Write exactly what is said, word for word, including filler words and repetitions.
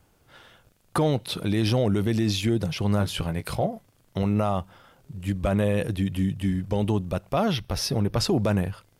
Quand les gens ont levé les yeux d'un journal sur un écran, on a du, banner, du, du, du bandeau de bas de page, passé, on est passé au banner.